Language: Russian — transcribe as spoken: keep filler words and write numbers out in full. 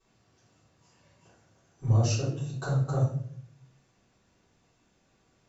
маша и кака